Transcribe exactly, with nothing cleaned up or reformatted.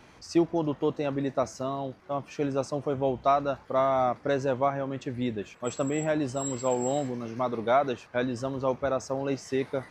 se o condutor tem habilitação. Então a fiscalização foi voltada para preservar realmente vidas. Nós também realizamos ao longo, nas madrugadas, realizamos a Operação Lei Seca,